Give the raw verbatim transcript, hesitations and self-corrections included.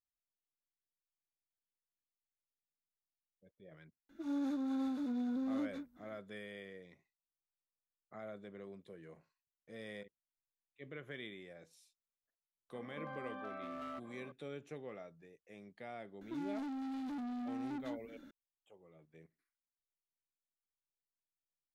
Efectivamente. A ver, ahora te, ahora te pregunto yo. Eh, ¿qué preferirías? ¿Comer brócoli cubierto de chocolate en cada comida o nunca volver a comer chocolate?